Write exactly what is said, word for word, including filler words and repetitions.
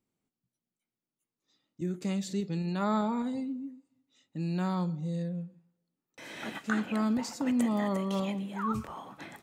You can't sleep at night, and now I'm here. I can't I promise tomorrow.